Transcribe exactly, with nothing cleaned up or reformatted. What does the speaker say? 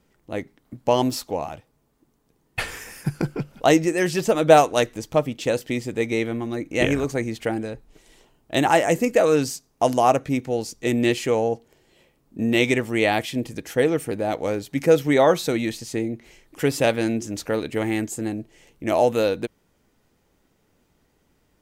like Bomb Squad. Like, there's just something about like this puffy chest piece that they gave him. I'm like, yeah, yeah. he looks like he's trying to. And I, I think that was a lot of people's initial negative reaction to the trailer for that, was because we are so used to seeing Chris Evans and Scarlett Johansson and, you know, all the, the